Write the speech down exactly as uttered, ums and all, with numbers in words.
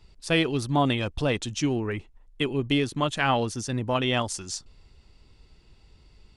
Say it was money, a plate, a jewelry, it would be as much ours as anybody else's.